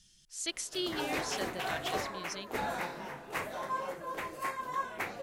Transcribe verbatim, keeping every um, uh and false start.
Sixty years, said the Duchess, musing.